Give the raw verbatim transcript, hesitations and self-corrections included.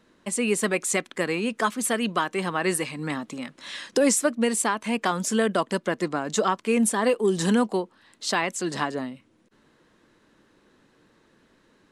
ऐसे ये सब एक्सेप्ट करें, ये काफ़ी सारी बातें हमारे जहन में आती हैं। तो इस वक्त मेरे साथ है काउंसलर डॉक्टर प्रतिभा, जो आपके इन सारे उलझनों को शायद सुलझा जाएं।